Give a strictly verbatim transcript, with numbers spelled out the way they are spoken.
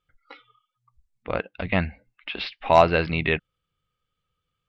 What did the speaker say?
But again, just pause as needed.